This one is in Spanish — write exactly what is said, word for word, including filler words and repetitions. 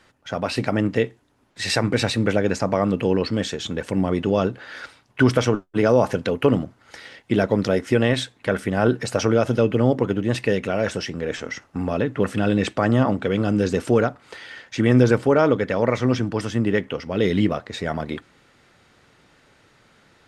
O sea, básicamente, si esa empresa siempre es la que te está pagando todos los meses de forma habitual, tú estás obligado a hacerte autónomo. Y la contradicción es que al final estás obligado a hacerte autónomo porque tú tienes que declarar estos ingresos, ¿vale? Tú al final en España, aunque vengan desde fuera, si vienen desde fuera, lo que te ahorras son los impuestos indirectos, ¿vale? El I V A, que se llama aquí.